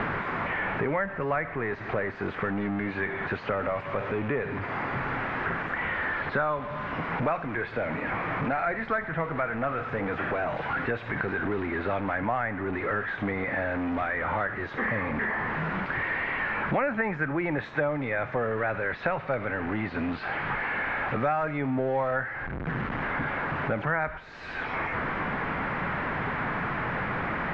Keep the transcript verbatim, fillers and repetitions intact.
They weren't the likeliest places for new music to start off, but they did. So, welcome to Estonia. Now, I'd just like to talk about another thing as well, just because it really is on my mind, really irks me, and my heart is pained. One of the things that we in Estonia, for rather self-evident reasons, value more than perhaps